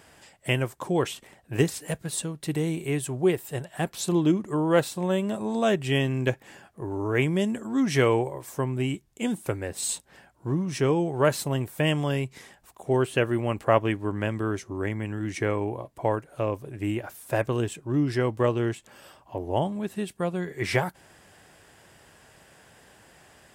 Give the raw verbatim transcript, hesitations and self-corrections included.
And of course, this episode today is with an Absolute Wrestling legend, Raymond Rougeau from the infamous Rougeau wrestling family. Of course, everyone probably remembers Raymond Rougeau, part of the fabulous Rougeau brothers, along with his brother Jacques.